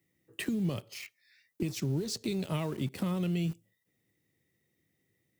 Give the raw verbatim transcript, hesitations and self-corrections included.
too much. It's risking our economy.